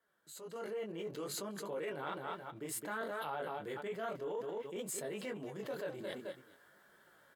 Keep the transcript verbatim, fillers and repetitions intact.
ᱥᱚᱫᱚᱨ ᱨᱮ ᱱᱤᱫᱚᱨᱥᱚᱱ ᱠᱚᱨᱮᱱᱟᱜ ᱵᱤᱥᱛᱟᱨ ᱟᱨ ᱵᱮᱯᱮᱜᱟᱨ ᱫᱚ ᱤᱧ ᱥᱟᱹᱨᱤᱜᱮ ᱢᱩᱦᱤᱛ ᱟᱠᱟᱫᱤᱧᱟ ᱾